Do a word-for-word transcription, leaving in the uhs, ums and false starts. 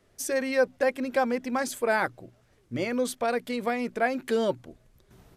seria tecnicamente mais fraco, menos para quem vai entrar em campo.